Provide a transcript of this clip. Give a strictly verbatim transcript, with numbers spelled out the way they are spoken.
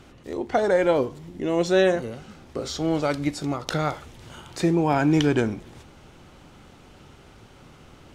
It was payday though. You know what I'm saying? Yeah. But as soon as I get to my car, tell me why a nigga done